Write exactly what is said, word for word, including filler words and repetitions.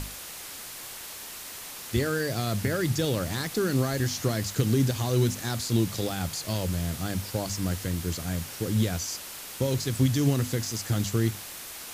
There, uh, Barry Diller, actor and writer strikes could lead to Hollywood's absolute collapse. Oh man, I am crossing my fingers. I am, yes. Folks, if we do want to fix this country,